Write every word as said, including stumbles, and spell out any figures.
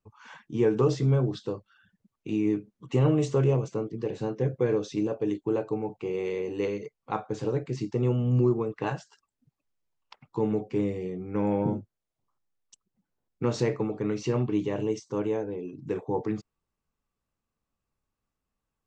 Y el dos sí me gustó. Y tiene una historia bastante interesante, pero sí la película como que le, a pesar de que sí tenía un muy buen cast, como que no, no sé, como que no hicieron brillar la historia del, del juego principal.